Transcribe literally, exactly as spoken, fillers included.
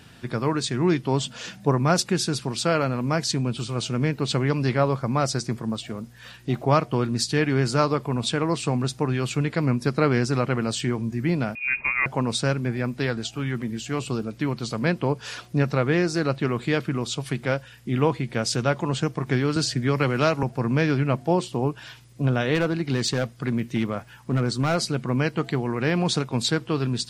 Indicadores eruditos, por más que se esforzaran al máximo en sus razonamientos, habrían llegado jamás a esta información. Y cuarto, el misterio es dado a conocer a los hombres por Dios únicamente a través de la revelación divina. A conocer mediante el estudio minucioso del Antiguo Testamento, ni a través de la teología filosófica y lógica. Se da a conocer porque Dios decidió revelarlo por medio de un apóstol en la era de la iglesia primitiva. Una vez más, le prometo que volveremos al concepto del misterio